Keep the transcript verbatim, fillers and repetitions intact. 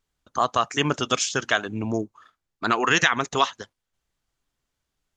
اتقطعت ليه؟ ما تقدرش ترجع للنمو. ما انا اوريدي عملت واحده.